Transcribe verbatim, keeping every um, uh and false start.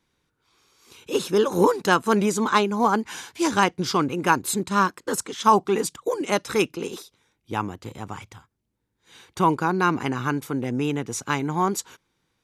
»Ich will runter von diesem Einhorn. Wir reiten schon den ganzen Tag. Das Geschaukel ist unerträglich«, jammerte er weiter. Tonka nahm eine Hand von der Mähne des Einhorns